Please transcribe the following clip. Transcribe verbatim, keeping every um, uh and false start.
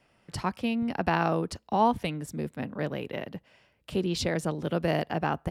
talking about all things movement related. Katie shares a little bit about the